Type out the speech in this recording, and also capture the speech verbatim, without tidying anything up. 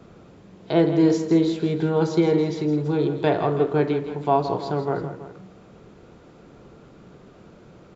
At this stage we do not see any significant impact on the credit profiles of sovereign